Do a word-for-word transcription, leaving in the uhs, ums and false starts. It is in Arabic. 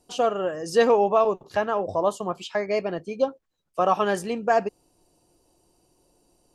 زهقوا بقى واتخنقوا وخلاص وما فيش حاجه جايبه نتيجه، فراحوا نازلين بقى